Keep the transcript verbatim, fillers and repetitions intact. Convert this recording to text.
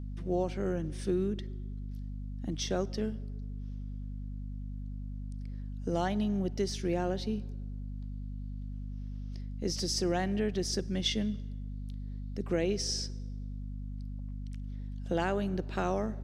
water and food and shelter. Aligning with this reality is the surrender, the submission, the grace, allowing the power